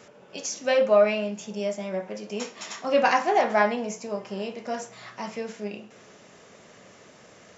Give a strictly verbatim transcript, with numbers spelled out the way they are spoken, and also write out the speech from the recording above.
it's very boring and tedious and repetitive okay but I feel like running is still okay because I feel free